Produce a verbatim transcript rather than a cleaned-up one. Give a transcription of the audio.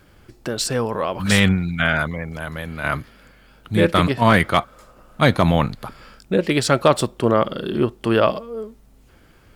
sitten seuraavaksi? Mennään, mennään, mennään. Niitä on aika, aika monta. Nettikissä on katsottuna juttuja